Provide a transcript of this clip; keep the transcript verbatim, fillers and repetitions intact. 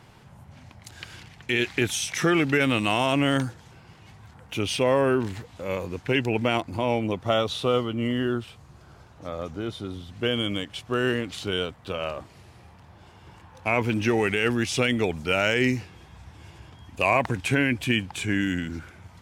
it, it's truly been an honor to serve uh, the people of Mountain Home the past seven years. Uh, this has been an experience that uh, I've enjoyed every single day. The opportunity to